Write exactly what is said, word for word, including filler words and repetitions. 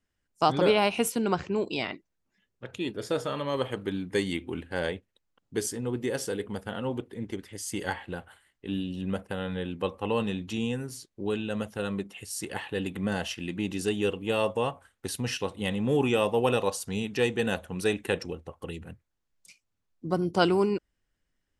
فطبيعي لا هيحس انه مخنوق يعني. اكيد، اساسا انا ما بحب الضيق والهاي. بس انه بدي اسالك مثلا، انو بت... انت بتحسيه احلى، ال- مثلا البنطلون الجينز، ولا مثلا بتحسي احلى القماش اللي بيجي زي الرياضة بس مش ر... يعني مو رياضة ولا رسمي، جاي بيناتهم زي الكاجوال تقريبا؟ بنطلون